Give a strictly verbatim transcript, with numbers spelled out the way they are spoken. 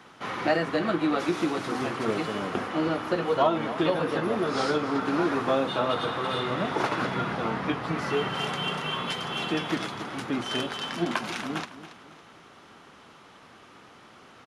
Marriage కానీ మనకి gift ఇవ్వచ్చు. సరిపోతుంది. అవైలబిలిటీ బాగా చాలా చెప్పడంలోనే క్లిప్పింగ్స్, స్టేట్ క్లిప్పింగ్స్